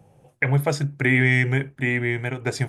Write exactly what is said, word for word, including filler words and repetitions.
Es muy fácil. Prime- primero,